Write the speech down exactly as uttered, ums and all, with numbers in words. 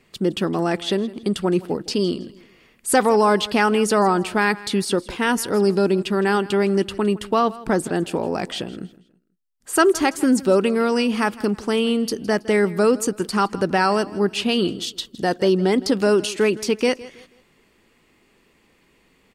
midterm election in twenty fourteen. Several large counties are on track to surpass early voting turnout during the twenty twelve presidential election. Some Texans voting early have complained that their votes at the top of the ballot were changed, that they meant to vote straight ticket,